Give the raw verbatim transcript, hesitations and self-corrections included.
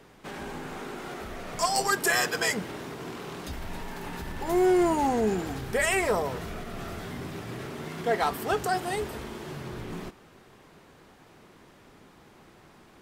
Oh, we're tandeming! Ooh, damn! Guy got flipped, I think?